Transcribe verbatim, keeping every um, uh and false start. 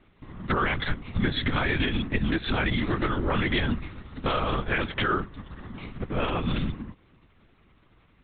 Correct. Misguided, and, and decided you were going to run again uh, after um,